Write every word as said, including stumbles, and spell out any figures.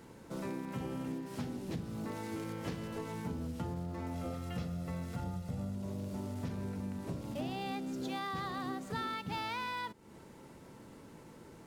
It's just like heaven.